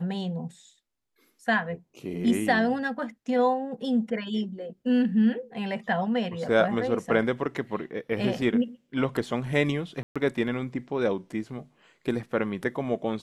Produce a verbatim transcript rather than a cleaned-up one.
menos, ¿sabes? Ok. Y saben una cuestión increíble. Ujú, en el estado O Mérida, sea, puedes me revisar. sorprende porque, por- e- es Eh, decir, mi- los que son genios es porque tienen un tipo de autismo que les permite como